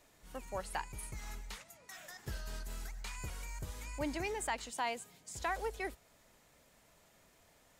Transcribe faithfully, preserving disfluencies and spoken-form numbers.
for four sets. When doing this exercise, start with your